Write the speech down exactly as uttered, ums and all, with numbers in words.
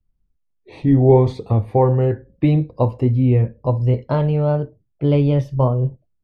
He was a former Pimp of the Year of the annual Players Ball.